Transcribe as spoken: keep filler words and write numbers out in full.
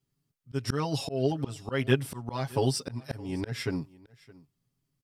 The drill hall was raided for rifles and ammunition.